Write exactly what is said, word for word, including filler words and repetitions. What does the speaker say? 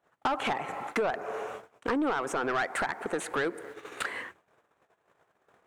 Okay, good. I knew I was on the right track with this group.